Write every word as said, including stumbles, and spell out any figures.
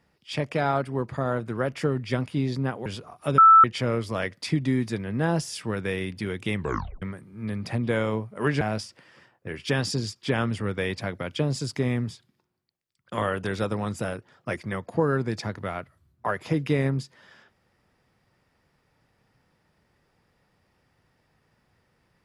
Check out, we're part of the Retro Junkies Network. There's other shows like Two Dudes and a Nest, where they do a game Nintendo original. There's Genesis Gems, where they talk about Genesis games. Or there's other ones that, like No Quarter, they talk about arcade games.